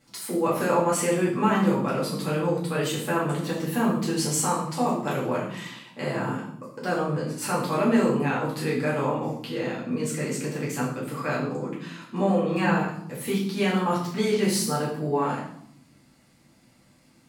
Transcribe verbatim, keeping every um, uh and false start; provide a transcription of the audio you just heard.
två, för om man ser hur man jobbar då, som tar emot var det tjugofem eller trettiofem tusen samtal per år. Eh, där de samtalar med unga och tryggar dem och eh, minskar risken till exempel för självmord. Många fick genom att bli lyssnade på